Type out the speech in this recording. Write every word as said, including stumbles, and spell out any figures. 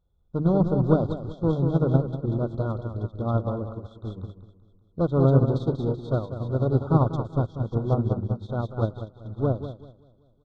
The North and West were surely never meant to be left out of these diabolical schemes, let alone the city itself and the very heart of fashionable London in South West and West.